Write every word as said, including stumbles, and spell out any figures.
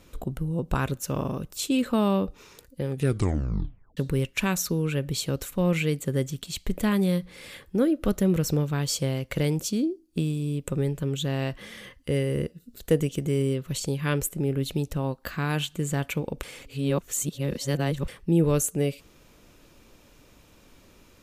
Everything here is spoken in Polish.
Było bardzo cicho. Wiadomo. Potrzebuje czasu, żeby się otworzyć, zadać jakieś pytanie. No i potem rozmowa się kręci i pamiętam, że y, wtedy, kiedy właśnie jechałam z tymi ludźmi, to każdy zaczął zadać miłosnych